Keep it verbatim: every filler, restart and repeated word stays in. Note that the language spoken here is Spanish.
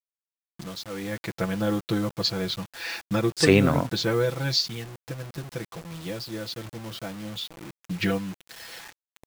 No sabía que también Naruto iba a pasar eso. Naruto sí, no. Lo empecé a ver recientemente, entre comillas, ya hace algunos años. Yo